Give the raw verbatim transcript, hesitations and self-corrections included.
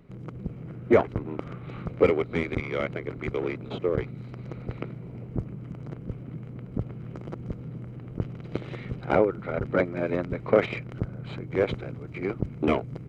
Yeah. Mm-hmm. But it would be the, uh, I think it would be the leading story. I wouldn't try to bring that into question, suggest that, would you? No.